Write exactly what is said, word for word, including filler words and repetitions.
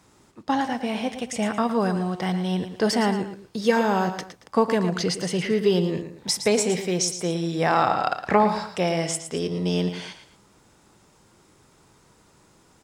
Palataan vielä hetkeksi avoimuuteen, niin tosiaan jaat kokemuksistasi hyvin spesifisti ja rohkeasti, niin